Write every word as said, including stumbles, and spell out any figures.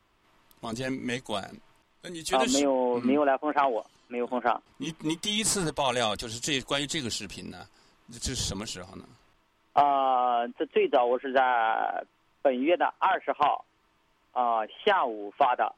往前没管。那你觉得是、啊、没有、嗯、没有来封杀我，没有封杀。你你第一次的爆料就是这关于这个视频呢，这是什么时候呢？啊、呃，这最早我是在本月的二十号啊、呃、下午发的。